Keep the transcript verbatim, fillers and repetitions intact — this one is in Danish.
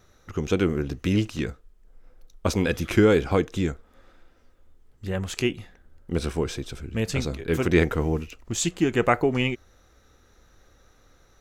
så er det vel det bilgear. Og sådan, at de kører et højt gear. Ja, måske. Metaforisk set selvfølgelig. Men jeg tænker, altså, for, fordi han kører hurtigt. Musikgear giver bare god mening.